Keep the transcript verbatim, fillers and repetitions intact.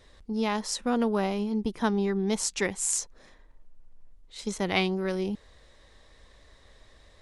Yes, run away and become your mistress, she said angrily.